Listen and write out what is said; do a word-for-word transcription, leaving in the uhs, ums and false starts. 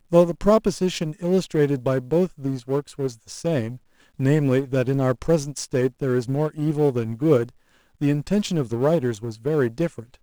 Though the proposition illustrated by both these works was the same, namely, that in our present state there is more evil than good, the intention of the writers was very different.